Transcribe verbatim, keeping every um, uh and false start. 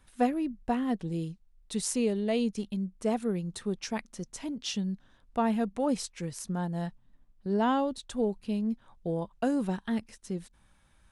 very badly to see a lady endeavouring to attract attention by her boisterous manner, loud talking, or overactive.